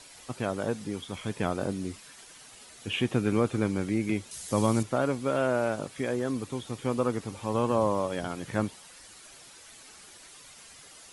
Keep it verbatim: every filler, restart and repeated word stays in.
صحتي على قدي وصحتي على قدي. الشتاء دلوقتي لما بيجي، طبعا انت عارف بقى في ايام بتوصل فيها درجة الحرارة يعني خمسة.